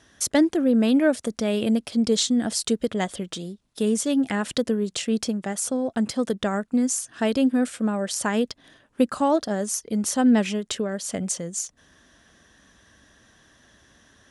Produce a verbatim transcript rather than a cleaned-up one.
spent the remainder of the day in a condition of stupid lethargy, gazing after the retreating vessel until the darkness, hiding her from our sight, recalled us in some measure to our senses.